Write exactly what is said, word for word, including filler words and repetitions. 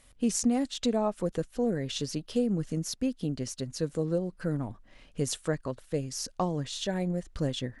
He snatched it off with a flourish as he came within speaking distance of the Little Colonel, his freckled face all ashine with pleasure.